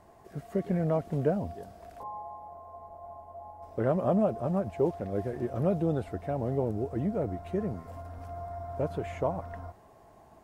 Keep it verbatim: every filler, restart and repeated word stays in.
You freaking knocked him down. Yeah. Like I'm, I'm not, I'm not joking. Like I, I'm not doing this for camera. I'm going, well, you got to be kidding me. That's a shock.